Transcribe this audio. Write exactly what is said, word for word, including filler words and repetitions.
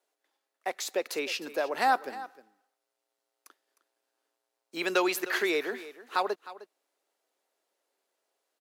expectation that that would happen. Even though he's the creator, how would it